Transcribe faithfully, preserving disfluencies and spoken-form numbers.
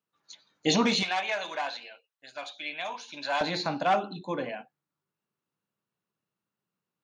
És originària d'Euràsia, des dels Pirineus fins a Àsia Central i Corea.